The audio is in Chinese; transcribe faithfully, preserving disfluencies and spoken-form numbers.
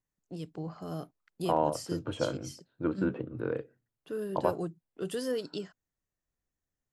也不喝，也不吃，哦，就是不喜欢乳制品之类的。对对对，我我就是一